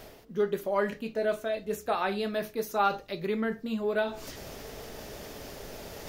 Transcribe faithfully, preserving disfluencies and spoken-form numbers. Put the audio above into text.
जो डिफॉल्ट की तरफ है, जिसका आईएमएफ के साथ एग्रीमेंट नहीं हो रहा।